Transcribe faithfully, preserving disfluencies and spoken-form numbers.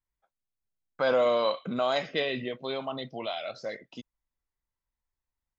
pero no es que yo he podido manipular, o sea,